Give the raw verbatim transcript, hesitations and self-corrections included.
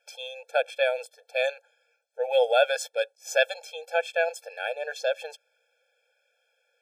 eighteen touchdowns to ten for Will Levis, but seventeen touchdowns to nine interceptions.